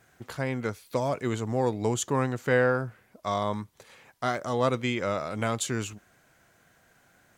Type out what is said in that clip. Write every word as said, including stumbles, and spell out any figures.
kind of thought. It was a more low-scoring affair. Um, I, a lot of the uh, announcers